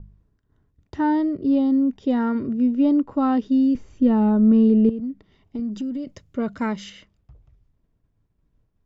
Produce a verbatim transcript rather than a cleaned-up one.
Tan Ean Kiam Vivien Quahe Seah Mei Lin and Judith Prakash